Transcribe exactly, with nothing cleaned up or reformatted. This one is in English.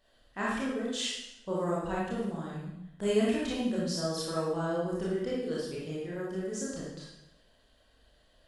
After which, over a pint of wine, they entertained themselves for a while with the ridiculous behaviour of their visitant.